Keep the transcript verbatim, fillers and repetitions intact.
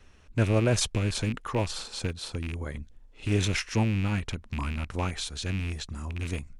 Nevertheless, by Saint Cross, said Sir Uwaine, he is a strong knight at mine advice as any is now living.